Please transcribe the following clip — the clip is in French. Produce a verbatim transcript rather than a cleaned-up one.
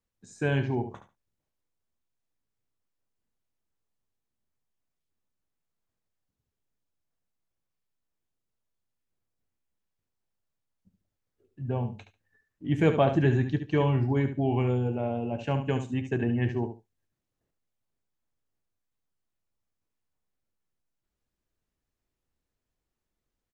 cinq jours. Donc, il fait partie des équipes qui ont joué pour euh, la, la Champions League ces derniers jours.